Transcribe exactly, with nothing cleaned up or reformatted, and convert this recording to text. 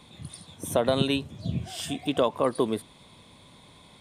Suddenly, she, it occurred to Miss